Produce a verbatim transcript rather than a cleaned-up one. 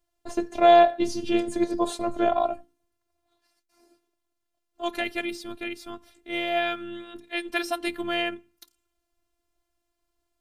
queste tre esigenze che si possono creare. Ok, chiarissimo, chiarissimo. E, um, è interessante come